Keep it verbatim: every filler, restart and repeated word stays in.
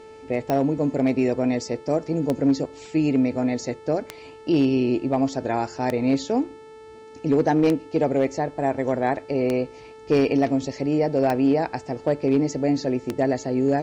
Ha estado muy comprometido con el sector, tiene un compromiso firme con el sector y, y vamos a trabajar en eso. Y luego también quiero aprovechar para recordar eh, que en la consejería todavía hasta el jueves que viene se pueden solicitar las ayudas